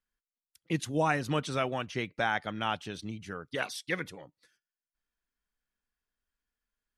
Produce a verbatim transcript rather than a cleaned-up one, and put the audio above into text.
It's why, as much as I want Jake back, I'm not just knee-jerk. Yes, give it to him.